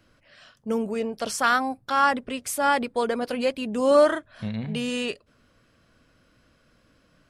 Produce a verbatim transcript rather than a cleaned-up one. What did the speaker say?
nungguin tersangka diperiksa di Polda Metro Jaya tidur, hmm. di